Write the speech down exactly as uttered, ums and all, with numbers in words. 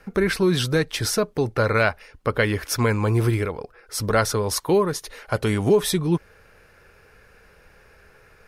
Пришлось ждать часа полтора, пока яхтсмен маневрировал, сбрасывал скорость, а то и вовсе глубоко.